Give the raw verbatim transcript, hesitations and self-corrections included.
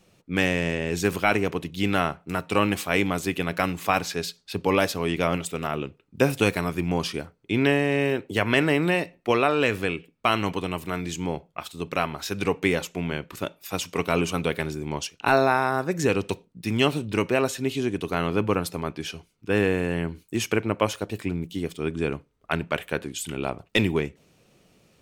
με ζευγάρια από την Κίνα να τρώνε φαΐ μαζί και να κάνουν φάρσες σε πολλά εισαγωγικά ο ένας τον άλλον. Δεν θα το έκανα δημόσια. Είναι, για μένα είναι πολλά level πάνω από τον αυνανισμό αυτό το πράγμα. Σε ντροπή, ας πούμε, που θα, θα σου προκαλούσε αν το έκανες δημόσια. Αλλά δεν ξέρω, το, τη νιώθω την ντροπή, αλλά συνεχίζω και το κάνω. Δεν μπορώ να σταματήσω. Δεν... Ίσως πρέπει να πάω σε κάποια κλινική γι' αυτό, δεν ξέρω αν υπάρχει κάτι στην Ελλάδα. Anyway.